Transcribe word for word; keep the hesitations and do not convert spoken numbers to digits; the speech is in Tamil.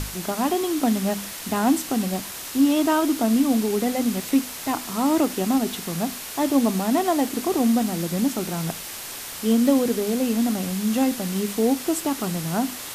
கார்டனிங் பண்ணுங்கள், டான்ஸ் பண்ணுங்கள், ஏதாவது பண்ணி உங்கள் உடலை நீங்கள் ஃபிட்டாக ஆரோக்கியமாக வச்சுக்கோங்க. அது உங்கள் மனநலத்திற்கும் ரொம்ப நல்லதுன்னு சொல்கிறாங்க. எந்த ஒரு வேலையும் நம்ம என்ஜாய் பண்ணி ஃபோக்கஸ்டாக பண்ணினா